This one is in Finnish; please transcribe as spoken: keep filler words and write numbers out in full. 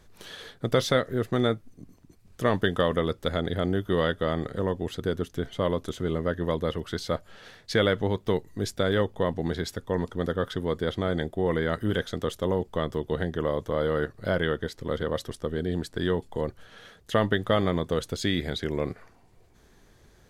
No tässä, jos mennään Trumpin kaudelle tähän ihan nykyaikaan, elokuussa tietysti Charlottesvillen väkivaltaisuuksissa, siellä ei puhuttu mistään joukkoampumisista, kolmekymmentäkaksivuotias nainen kuoli ja yhdeksäntoista loukkaantui, kun henkilöauto ajoi äärioikeistolaisia vastustavien ihmisten joukkoon. Trumpin kannanotoista siihen silloin